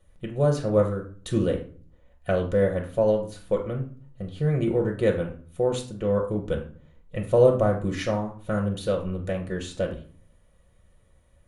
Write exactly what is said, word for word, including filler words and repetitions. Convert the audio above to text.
It was, however, too late. Albert had followed the footman, and hearing the order given, forced the door open, and followed by Beauchamp, found himself in the banker's study.